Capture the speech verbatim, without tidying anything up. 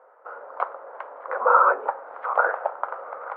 Come on, you fucker.